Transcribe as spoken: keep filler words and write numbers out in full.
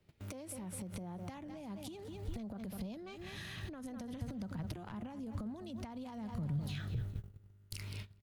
Tes ás sete da tarde aquí en Cuac F M no ciento tres punto catro, a Radio Comunitaria da Coruña.